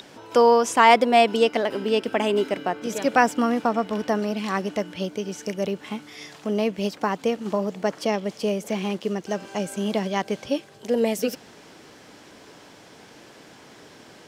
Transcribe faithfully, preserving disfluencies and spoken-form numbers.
तो शायद मैं बीए का बीए की पढ़ाई नहीं कर पाती। जिसके पास मम्मी पापा बहुत अमीर हैं आगे तक भेजते, जिसके गरीब हैं वो नहीं भेज पाते। बहुत बच्चा बच्चे ऐसे हैं कि मतलब ऐसे ही रह जाते थे। मतलब महसूस